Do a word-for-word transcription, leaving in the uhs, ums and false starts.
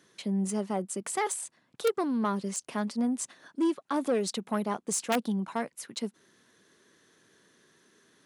have had success, keep a modest countenance, leave others to point out the striking parts which have